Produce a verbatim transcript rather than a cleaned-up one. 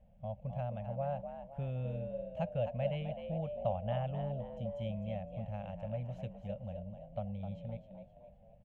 อ๋อคุณทาหมายความว่าคือถ้าเกิดไม่ได้พูดต่อหน้าลูกจริงๆเนี่ยคุณทาอาจจะไม่รู้สึกเยอะเหมือนตอนนี้ใช่ไหม